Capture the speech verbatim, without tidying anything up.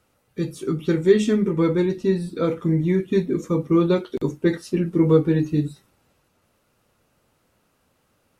Its observation probabilities are computed of a product of pixel probabilities.